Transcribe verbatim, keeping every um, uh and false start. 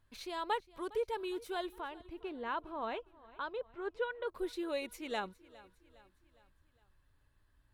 মাসে আমার প্রতিটা মিউচুয়াল ফান্ড থেকে লাভ হওয়ায় আমি প্রচণ্ড খুশি হয়েছিলাম।